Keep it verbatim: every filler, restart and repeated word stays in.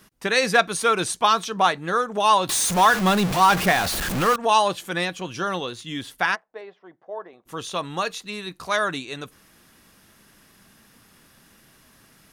Today's episode is sponsored by NerdWallet's Smart Money Podcast. NerdWallet's financial journalists use fact-based reporting for some much-needed clarity in the